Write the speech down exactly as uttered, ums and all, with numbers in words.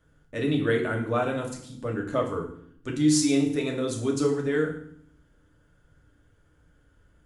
At any rate, I'm glad enough to keep under cover. But do you see anything in those woods over there?